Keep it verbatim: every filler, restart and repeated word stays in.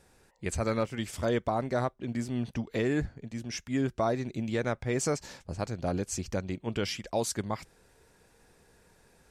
Jetzt hat er natürlich freie Bahn gehabt in diesem Duell, in diesem Spiel bei den Indiana Pacers. Was hat denn da letztlich dann den Unterschied ausgemacht?